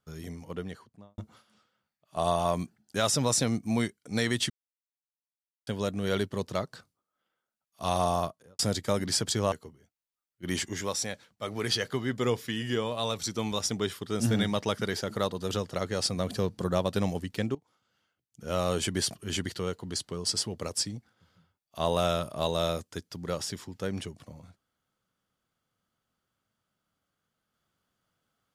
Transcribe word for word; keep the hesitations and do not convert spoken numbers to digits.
jim ode mě chutná. A já jsem vlastně, můj největší v lednu jeli pro trak a já jsem říkal, když se přihlásí, jakoby. Když už vlastně pak budeš jakoby profík, jo, ale přitom vlastně budeš furt ten stejný mm. matla, který se akorát otevřel trak, já jsem tam chtěl prodávat jenom o víkendu, že, by, že bych to jakoby spojil se svou prací, ale, ale teď to bude asi full time job, no.